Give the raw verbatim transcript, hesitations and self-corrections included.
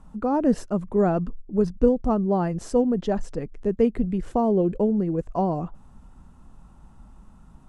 Goddess of Grub was built on lines so majestic that they could be followed only with awe.